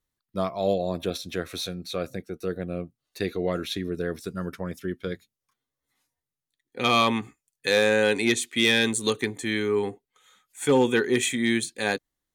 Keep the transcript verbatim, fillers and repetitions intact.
not all on Justin Jefferson. So I think that they're going to take a wide receiver there with the number twenty-three pick. Um, and E S P N's looking to fill their issues at